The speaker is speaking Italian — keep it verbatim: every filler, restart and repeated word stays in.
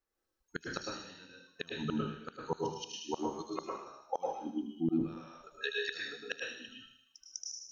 Questa è un bel percorso sicuramente